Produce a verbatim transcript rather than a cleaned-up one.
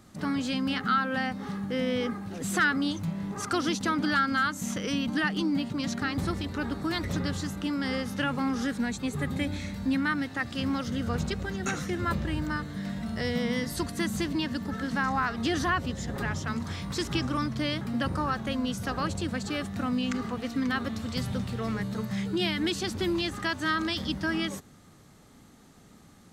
tą ziemię, ale y, sami z korzyścią dla nas, y, dla innych mieszkańców i produkując przede wszystkim y, zdrową żywność. Niestety nie mamy takiej możliwości, ponieważ firma Prima y, sukcesywnie wykupywała, dzierżawi, przepraszam, wszystkie grunty dookoła tej miejscowości, właściwie w promieniu powiedzmy nawet dwudziestu kilometrów. Nie, my się z tym nie zgadzamy i to jest